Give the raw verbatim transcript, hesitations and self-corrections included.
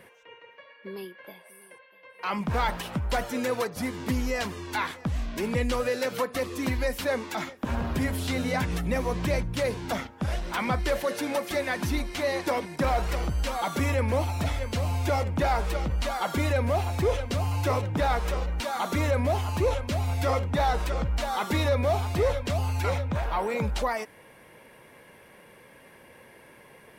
made this. I'm back, Patine wa G B M. Ah, ine no le level thirty V S M. Ah, beef shilia, never get gay. Ah, I'm a pay for Timo Fiena G K. Top dog, I beat him up. Top dog, I beat him up. Top dog, I beat him up. Top dog, I beat him up. I went quiet.